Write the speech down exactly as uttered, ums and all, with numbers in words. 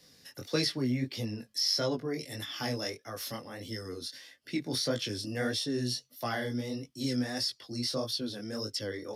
the place where you can celebrate and highlight our frontline heroes, people such as nurses, firemen, E M S, police officers, and military